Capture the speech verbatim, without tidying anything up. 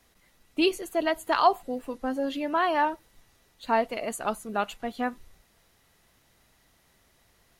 Dies ist der letzte Aufruf für Passagier Meier, schallte es aus dem Lautsprecher.